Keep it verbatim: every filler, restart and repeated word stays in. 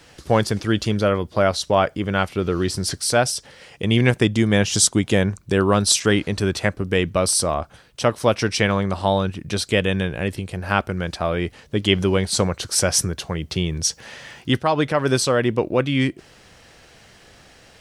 points and three teams out of a playoff spot even after the recent success. And even if they do manage to squeak in, they run straight into the Tampa Bay buzzsaw. Chuck Fletcher channeling the Holland just get in and anything can happen mentality that gave the Wings so much success in the twenty teens. You've probably covered this already, but what do you